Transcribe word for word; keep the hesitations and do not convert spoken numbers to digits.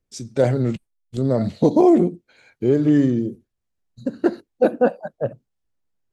esse término do namoro, ele